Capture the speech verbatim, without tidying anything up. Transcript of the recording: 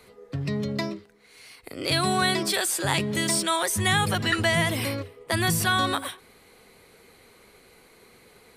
And it went just like this. No, it's never been better than the summer.